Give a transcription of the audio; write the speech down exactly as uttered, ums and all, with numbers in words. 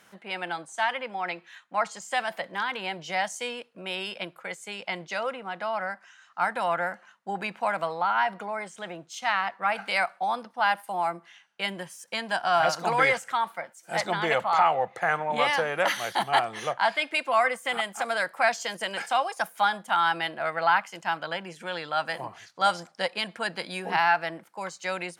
p m and on Saturday morning, March the seventh at nine a m, Jesse, me, and Chrissy, and Jody, my daughter, our daughter, will be part of a live Glorious Living chat right there on the platform in the in the uh, Glorious be, Conference. That's going to be a power panel, yeah. I'll tell you that much. Man, I think people are already sending some of their questions, and it's always a fun time and a relaxing time. The ladies really love it, oh, love the input that you have, and of course, Jody's